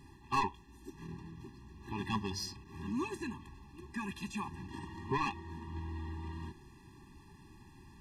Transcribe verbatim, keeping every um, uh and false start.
Oh. Got a compass. I'm losing them! Gotta catch up. What?